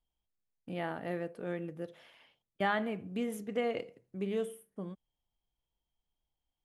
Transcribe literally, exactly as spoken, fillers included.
Ya evet öyledir. Yani biz bir de biliyorsun